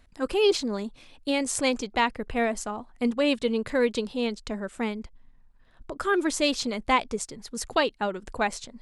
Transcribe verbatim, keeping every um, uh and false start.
Occasionally, Anne slanted back her parasol and waved an encouraging hand to her friend. But conversation at that distance was quite out of the question.